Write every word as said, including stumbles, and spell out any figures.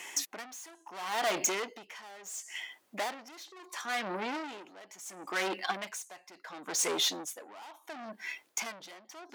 But I'm so glad I did because that additional time really led to some great unexpected conversations that were often tangential